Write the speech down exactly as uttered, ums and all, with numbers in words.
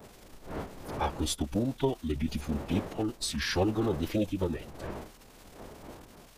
A questo punto le Beautiful People si sciolgono definitivamente.